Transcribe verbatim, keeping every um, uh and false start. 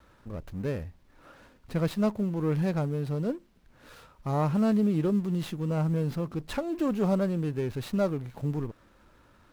것 같은데, 제가 신학 공부를 해 가면서는 아, 하나님이 이런 분이시구나 하면서 그 창조주 하나님에 대해서 신학을 공부를